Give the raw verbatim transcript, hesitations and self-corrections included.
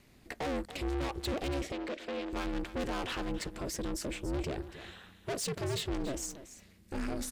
Oh, can you not do anything good for the environment without having to post it on social media? What's your position on this? The house